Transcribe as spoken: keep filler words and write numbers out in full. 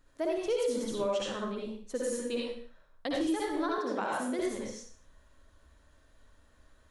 "Then it is Mister Roger Hamley," said Sophia, "and he's up in London about some business."